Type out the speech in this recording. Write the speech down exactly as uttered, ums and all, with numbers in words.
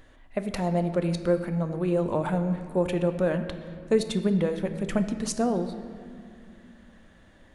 Every time anybody's broken on the wheel or hung, quartered or burnt, those two windows went for twenty pistoles.